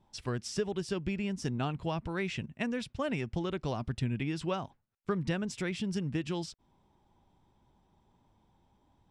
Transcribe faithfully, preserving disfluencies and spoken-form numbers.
for its civil disobedience and non-cooperation, and there's plenty of political opportunity as well, from demonstrations and vigils